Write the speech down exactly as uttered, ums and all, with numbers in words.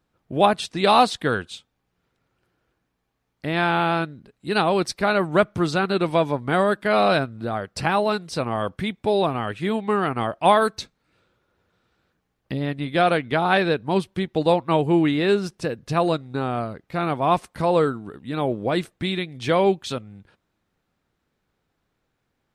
watched the Oscars. And, you know, it's kind of representative of America and our talents and our people and our humor and our art. And you got a guy that most people don't know who he is t- telling uh, kind of off-color, you know, wife-beating jokes. And